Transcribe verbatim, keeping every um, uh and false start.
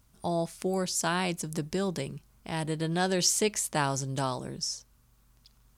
all four sides of the building added another six thousand dollars.